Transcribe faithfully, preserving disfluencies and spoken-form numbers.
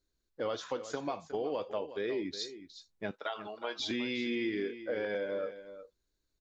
Eu acho que pode ser uma boa, talvez, entrar numa de é,